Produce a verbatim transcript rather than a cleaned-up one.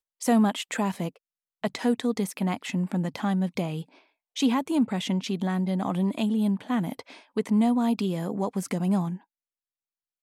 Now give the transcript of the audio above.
So much traffic, a total disconnection from the time of day. She had the impression she'd landed on an alien planet with no idea what was going on.